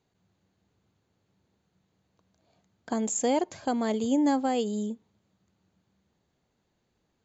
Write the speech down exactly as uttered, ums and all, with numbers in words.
концерт хамали наваи